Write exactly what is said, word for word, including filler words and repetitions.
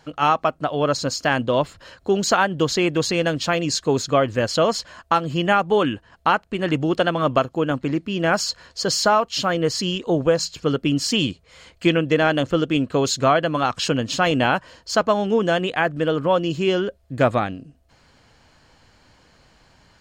ang apat na oras na standoff kung saan dose-dose ng Chinese Coast Guard vessels ang hinabol at pinalibutan ng mga barko ng Pilipinas sa South China Sea o West Philippine Sea. Kinundena ng Philippine Coast Guard ang mga aksyon ng China sa pangunguna ni Admiral Ronnie Hill Gavan.